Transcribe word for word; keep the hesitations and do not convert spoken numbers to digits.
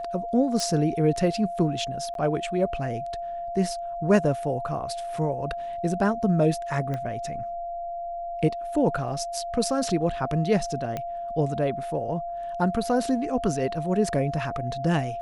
of all the silly, irritating foolishness by which we are plagued, this weather forecast fraud is about the most aggravating. It forecasts precisely what happened yesterday, or the day before, and precisely the opposite of what is going to happen today.